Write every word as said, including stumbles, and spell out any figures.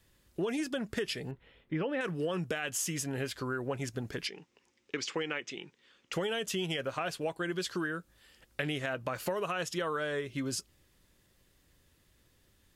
When he's been pitching, he's only had one bad season in his career when he's been pitching. It was twenty nineteen. twenty nineteen, he had the highest walk rate of his career, and he had by far the highest E R A. He was